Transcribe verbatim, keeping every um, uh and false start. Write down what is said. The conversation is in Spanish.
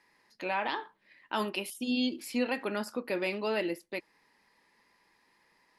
clara, aunque sí, sí reconozco que vengo del espectro